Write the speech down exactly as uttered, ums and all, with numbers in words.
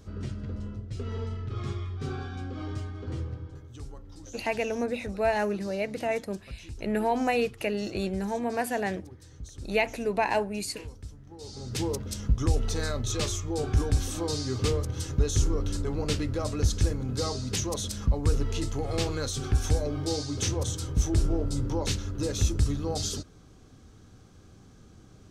الحاجة اللي هما بيحبوها او الهوايات بتاعتهم ان هما يتكل... ان هما مثلا ياكلوا بقى ويشربوا. Globe town, just war, global firm, you heard? Let's work, they wanna be godless, claiming God we trust. I'd rather keep her honest, for our war we trust, for war we bust, that shit belongs to